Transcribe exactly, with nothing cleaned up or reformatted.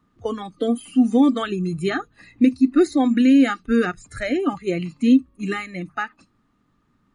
qu'on entend souvent dans les médias, mais qui peut sembler un peu abstrait. En réalité, il a un impact